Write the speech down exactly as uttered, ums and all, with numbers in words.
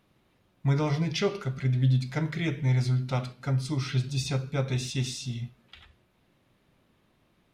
Мы должны четко предвидеть конкретный результат к концу шестьдесят пятой сессии.